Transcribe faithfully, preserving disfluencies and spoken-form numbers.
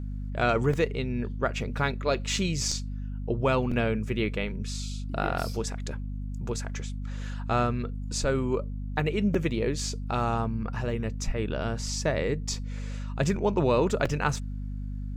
Uh, Rivet in Ratchet and Clank. Like, she's a well-known video games uh, yes. voice actor, voice actress. Um, so, and in the videos, um, Helena Taylor said, "I didn't want the world. I didn't ask